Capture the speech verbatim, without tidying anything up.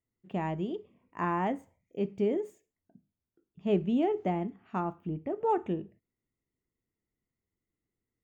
carry as it is heavier than half liter bottle.